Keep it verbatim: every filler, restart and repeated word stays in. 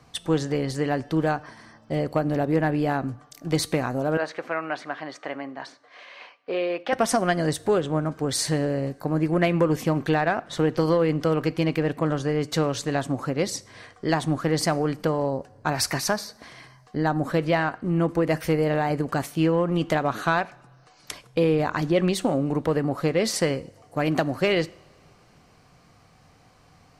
después desde la altura eh, cuando el avión había despegado. La verdad es que fueron unas imágenes tremendas. Eh, ¿Qué ha pasado un año después? Bueno, pues eh, como digo, una involución clara, sobre todo en todo lo que tiene que ver con los derechos de las mujeres. Las mujeres se han vuelto a las casas. La mujer ya no puede acceder a la educación ni trabajar. Eh, ayer mismo un grupo de mujeres, eh, cuarenta mujeres,